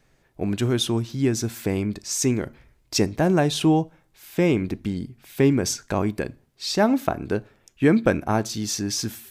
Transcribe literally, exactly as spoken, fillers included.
我们就会说 He is a famed singer。 简单来说， famed 比 famous 高一等。相反的，原本阿基斯是